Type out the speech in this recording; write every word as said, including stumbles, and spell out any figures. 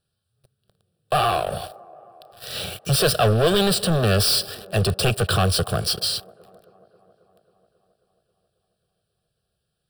Wow. He says a willingness to miss and to take the consequences.